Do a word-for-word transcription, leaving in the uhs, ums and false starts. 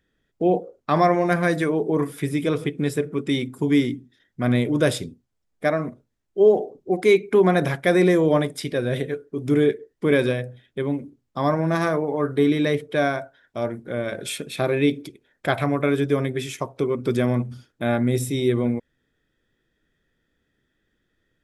ও, আমার মনে হয় যে ও ওর ফিজিক্যাল ফিটনেসের প্রতি খুবই মানে উদাসীন। কারণ ও, ওকে একটু মানে ধাক্কা দিলে ও অনেক ছিটা যায়, ও দূরে পড়ে যায়। এবং আমার মনে হয় ও ওর ডেইলি লাইফটা, ওর আহ, শা- শারীরিক কাঠামোটা যদি অনেক বেশি শক্ত করতো, যেমন আহ, মেসি এবং